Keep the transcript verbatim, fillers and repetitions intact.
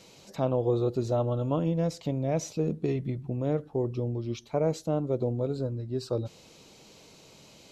تناقضات زمان ما این است که نسل بیبی بومر پر جنب و جوش تر هستند و دنبال زندگی سالم